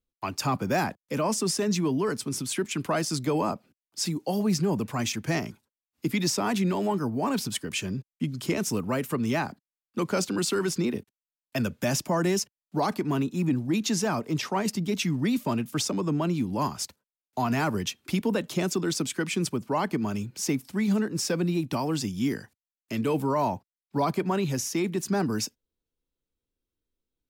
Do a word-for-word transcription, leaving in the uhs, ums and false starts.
On top of that, it also sends you alerts when subscription prices go up, so you always know the price you're paying. If you decide you no longer want a subscription, you can cancel it right from the app. No customer service needed. And the best part is, Rocket Money even reaches out and tries to get you refunded for some of the money you lost. On average, people that cancel their subscriptions with Rocket Money save three hundred seventy-eight dollars a year. And overall, Rocket Money has saved its members